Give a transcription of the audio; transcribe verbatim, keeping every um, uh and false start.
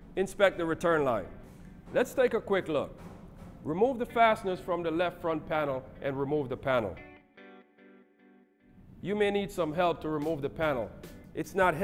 Inspect the return line. Let's take a quick look. Remove the fasteners from the left front panel and remove the panel. You may need some help to remove the panel. It's not